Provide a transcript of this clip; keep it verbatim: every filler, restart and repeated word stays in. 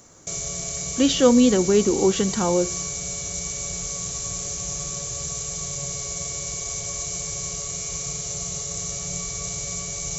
Please show me the way to Ocean Towers.